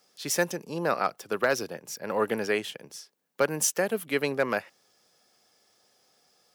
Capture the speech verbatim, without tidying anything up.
She sent an email out to the residents and organizations, but instead of giving them a